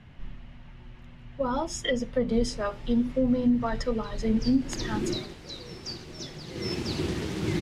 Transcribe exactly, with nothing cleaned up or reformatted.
Wells is a producer of informing vitalizing in Wisconsin.